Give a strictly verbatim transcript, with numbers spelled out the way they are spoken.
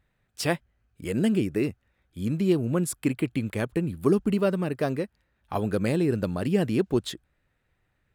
ச்சே! என்னங்க இது! இந்திய உமென்ஸ் கிரிக்கெட் டீம் கேப்டன் இவ்ளோ பிடிவாதமா இருக்காங்க, அவங்க மேல இருந்த மரியாதையே போச்சு.